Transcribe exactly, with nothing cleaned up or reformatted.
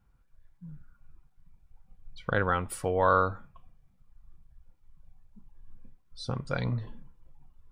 It's right around four something.